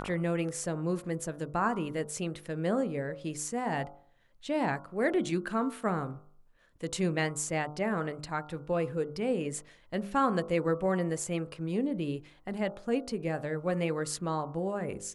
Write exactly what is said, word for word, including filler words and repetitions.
After noting some movements of the body that seemed familiar, he said, "Jack, where did you come from?" The two men sat down and talked of boyhood days and found that they were born in the same community and had played together when they were small boys.